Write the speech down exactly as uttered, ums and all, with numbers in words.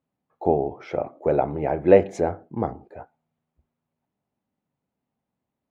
Co scha quell'amiaivlezza manca.